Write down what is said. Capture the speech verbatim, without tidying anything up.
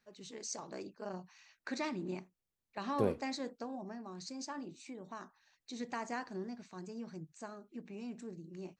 呃就是小的一个客栈里面。然后，对，但是等我们往深山里去的话，就是大家可能那个房间又很脏，又不愿意住里面，